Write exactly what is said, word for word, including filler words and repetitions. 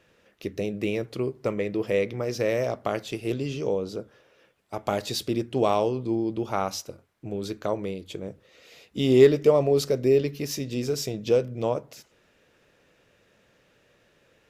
que tem dentro também do reggae, mas é a parte religiosa, a parte espiritual do, do Rasta, musicalmente, né? E ele tem uma música dele que se diz assim, Judge not